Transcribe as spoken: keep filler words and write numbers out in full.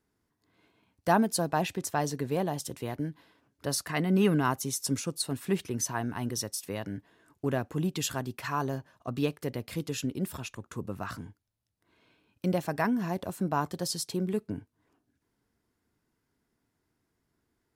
Damit soll beispielsweise gewährleistet werden, dass keine Neonazis zum Schutz von Flüchtlingsheimen eingesetzt werden oder politisch Radikale Objekte der kritischen Infrastruktur bewachen. In der Vergangenheit offenbarte das System Lücken.